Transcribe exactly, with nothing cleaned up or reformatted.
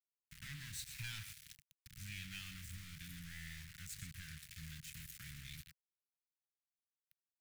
almost half the amount of wood in the wall as compared to conventional framing.